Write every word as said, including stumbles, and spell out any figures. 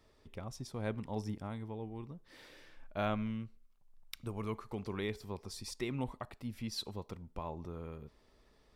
implicaties zou hebben als die aangevallen worden. Um, er wordt ook gecontroleerd of dat het systeem nog actief is, of dat er bepaalde